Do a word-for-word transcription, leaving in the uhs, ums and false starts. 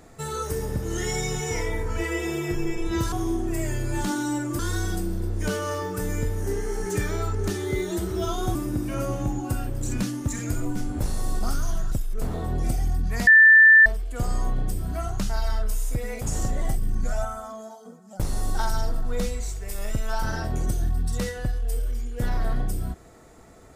wish that I